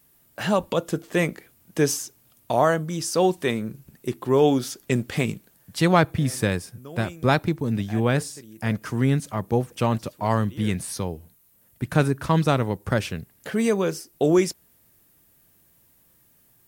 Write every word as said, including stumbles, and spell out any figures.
help but to think this R and B soul thing, it grows in pain. J Y P says that black people in the U S and Koreans are both drawn to R and B and soul because it comes out of oppression. Korea was always